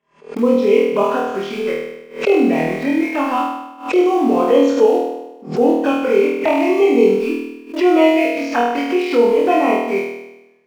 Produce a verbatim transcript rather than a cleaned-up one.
مجھے بہت خوشی ہے کہ مینیجر نے کہا کہ وہ ماڈلز کو وہ کپڑے پہننے دیں گی جو میں نے اس ہفتے کے شو میں بنائے تھے۔